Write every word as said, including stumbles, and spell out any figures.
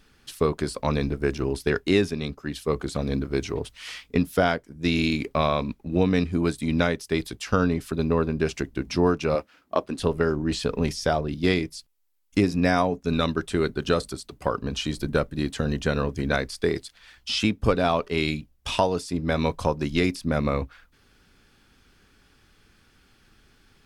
focus on individuals. There is an increased focus on individuals. In fact, the um, woman who was the United States Attorney for the Northern District of Georgia, up until very recently, Sally Yates, is now the number two at the Justice Department. She's the Deputy Attorney General of the United States. She put out a policy memo called the Yates Memo,